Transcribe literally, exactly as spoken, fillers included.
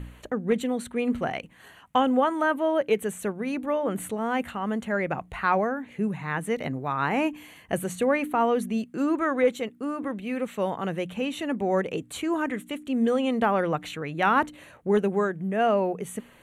original screenplay. On one level, it's a cerebral and sly commentary about power, who has it and why, as the story follows the uber-rich and uber-beautiful on a vacation aboard a two hundred fifty million dollars luxury yacht where the word no is